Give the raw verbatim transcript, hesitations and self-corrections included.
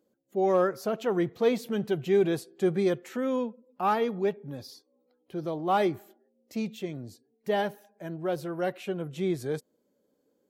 for such a replacement of Judas to be a true eyewitness to the life, teachings, death, and resurrection of Jesus,